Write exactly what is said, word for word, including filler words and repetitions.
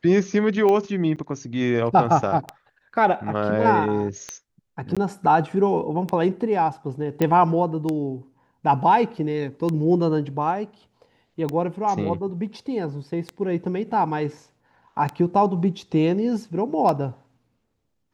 vinha em cima de outro de mim pra conseguir alcançar. Cara, aqui na, Mas. aqui na cidade virou, vamos falar entre aspas, né? Teve a moda do, da bike, né? Todo mundo andando de bike. E agora virou a Sim. moda do beach tennis. Não sei se por aí também tá, mas aqui o tal do beach tennis virou moda.